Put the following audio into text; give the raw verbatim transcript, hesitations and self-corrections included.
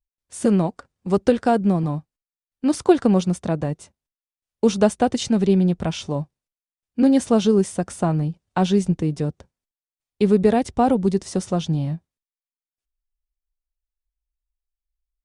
Сынок, вот только одно но. Ну сколько можно страдать? Уж достаточно времени прошло. Но не сложилось с Оксаной, а жизнь-то идет. И выбирать пару будет все сложнее.